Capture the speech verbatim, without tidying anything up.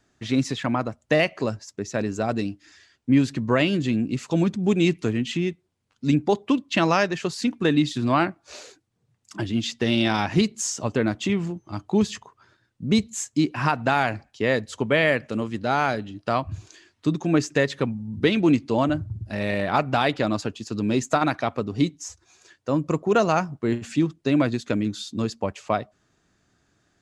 agência chamada Tecla, especializada em music branding, e ficou muito bonito. A gente limpou tudo que tinha lá e deixou cinco playlists no ar. A gente tem a Hits, alternativo, acústico, Beats e Radar, que é descoberta, novidade e tal. Tudo com uma estética bem bonitona. É, a Dai, que é a nossa artista do mês, está na capa do Hits. Então procura lá o perfil, tem mais disco que amigos no Spotify.